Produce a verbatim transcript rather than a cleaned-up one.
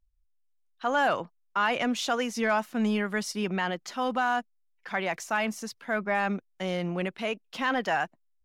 Hello, I am Shelley Zeroth from the University of Manitoba, Cardiac Sciences program in Winnipeg, Canada.